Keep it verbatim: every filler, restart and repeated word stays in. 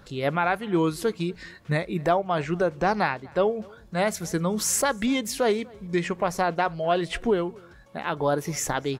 que é maravilhoso isso aqui, né, e dá uma ajuda danada. Então, né, se você não sabia disso aí, deixou passar dar mole tipo eu, né, agora vocês sabem